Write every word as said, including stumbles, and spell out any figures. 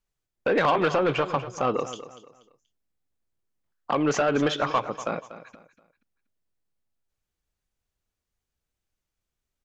ثاني، هو عمرو سعد مش اخو احمد سعد اصلا. عمرو سعد مش اخو احمد سعد.